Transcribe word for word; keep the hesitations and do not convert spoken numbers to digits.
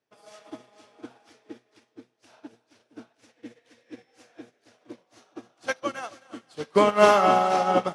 چه کنم چه کنم